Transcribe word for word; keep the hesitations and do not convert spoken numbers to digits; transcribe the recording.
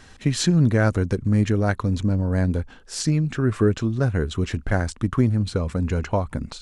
He soon gathered that Major Lackland's memoranda seemed to refer to letters which had passed between himself and Judge Hawkins.